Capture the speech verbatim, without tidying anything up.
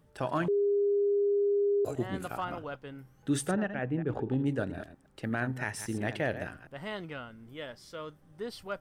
تا آن خوب می‌فهمم. دوستان قدیم به خوبی می‌دانند که من تحصیل نکردم.